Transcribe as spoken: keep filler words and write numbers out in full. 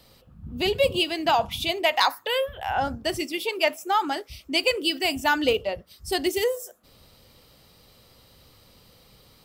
will be given the option that after uh, the situation gets normal, they can give the exam later. So this is